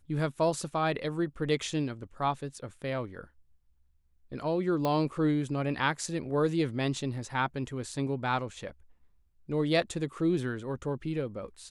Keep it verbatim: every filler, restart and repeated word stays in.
You have falsified every prediction of the prophets of failure. In all your long cruise, not an accident worthy of mention has happened to a single battleship, nor yet to the cruisers or torpedo boats.